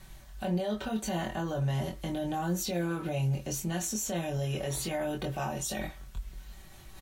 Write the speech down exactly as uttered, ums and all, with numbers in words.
A nilpotent element in a non-zero ring is necessarily a zero divisor.